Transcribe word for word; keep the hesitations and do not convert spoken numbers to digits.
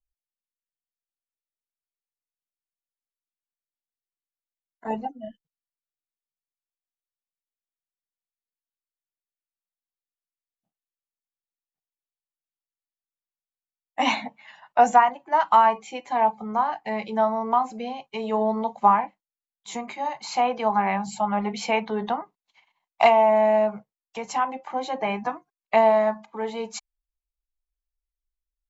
Öyle mi? Özellikle I T tarafında e, inanılmaz bir e, yoğunluk var. Çünkü şey diyorlar, en son öyle bir şey duydum. Ee, geçen bir projedeydim. Ee, proje için